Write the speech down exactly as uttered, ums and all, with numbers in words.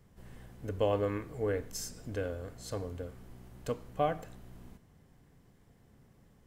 the bottom with the some of the top part.